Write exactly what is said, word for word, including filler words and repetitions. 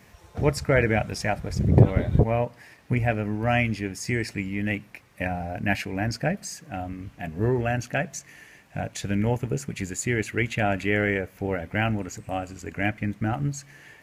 What's great about the southwest of Victoria? Well, we have a range of seriously unique uh, natural landscapes um, and rural landscapes. Uh, to the north of us, which is a serious recharge area for our groundwater supplies, is the Grampians Mountains.